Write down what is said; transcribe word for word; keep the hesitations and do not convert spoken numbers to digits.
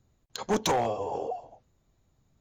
Kabuto!